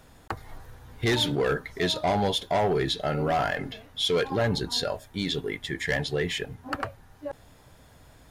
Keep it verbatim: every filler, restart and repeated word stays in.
His work is almost always unrhymed, so it lends itself easily to translation.